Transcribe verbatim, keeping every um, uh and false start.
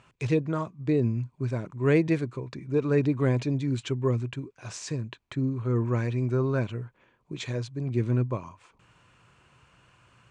It had not been without great difficulty that Lady Grant induced her brother to assent to her writing the letter which has been given above.